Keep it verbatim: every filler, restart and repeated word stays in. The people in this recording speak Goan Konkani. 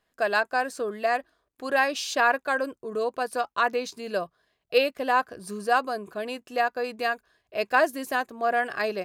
कलाकार सोडल्यार पुराय शार काडून उडोवपाचो आदेश दिलो एक लाख झुजा बंदखणींतल्या कैद्यांक एकाच दिसांत मरण आयलें.